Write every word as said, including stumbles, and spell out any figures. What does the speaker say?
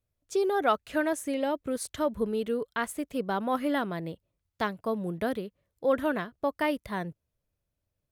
ଚୀନ ରକ୍ଷଣଶୀଳ ପୃଷ୍ଠଭୂମିରୁ ଆସିଥିବା ମହିଳାମାନେ ତାଙ୍କ ମୁଣ୍ଡରେ ଓଢ଼ଣା ପକାଇଥାନ୍ତି ।